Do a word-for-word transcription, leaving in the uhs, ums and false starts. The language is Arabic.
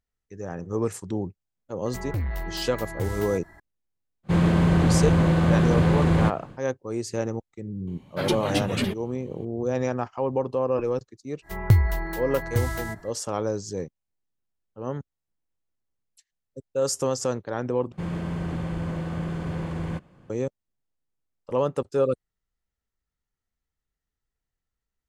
كده يعني من باب الفضول. فاهم قصدي؟ مش شغف او هوايه. بس يعني يعتبر حاجه كويسه يعني، ممكن اقراها يعني في يومي. ويعني انا هحاول برضه اقرا روايات كتير، واقول لك هي ممكن تاثر عليا ازاي. تمام. انت يا اسطى مثلا كان عندي برضه هوايه، طالما انت بتقرا.